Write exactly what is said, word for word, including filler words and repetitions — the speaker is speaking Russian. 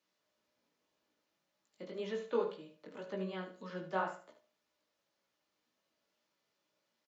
Это не жестокий, ты просто меня уже даст.